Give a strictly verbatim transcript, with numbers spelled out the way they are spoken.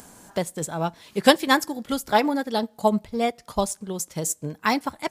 Bestes, aber ihr könnt Finanzguru Plus drei Monate lang komplett kostenlos testen. Einfach App